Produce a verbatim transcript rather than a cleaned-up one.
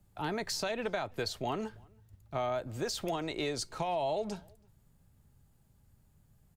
I'm excited about this one. Uh, this one is called